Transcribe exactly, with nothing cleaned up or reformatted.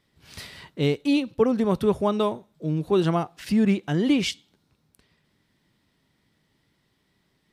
Eh, y por último estuve jugando un juego que se llama Fury Unleashed.